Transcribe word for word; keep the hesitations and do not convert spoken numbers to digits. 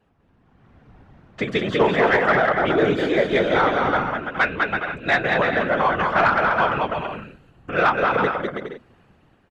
สิ่งสิ่งที่ผมให้กับมีเรื่องเครียดเยอะมันมันมันมันแน่นแน่นแน่นตลอดนะครับมันหลับหลับ